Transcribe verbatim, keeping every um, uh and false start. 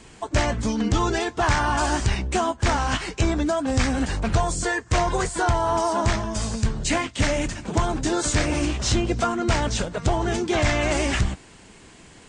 내 두 눈을 봐 거봐 이미 너는 난 꽃을 보고 있어 Check it one two three 시계번호 맞춰 다 보는 게